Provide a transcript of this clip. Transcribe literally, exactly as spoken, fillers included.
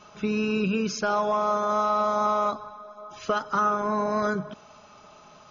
فيه سواء فأنتم